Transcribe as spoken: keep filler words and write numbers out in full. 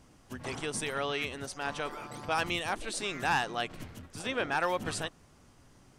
ridiculously early in this matchup. But I mean, after seeing that, like, doesn't even matter what percent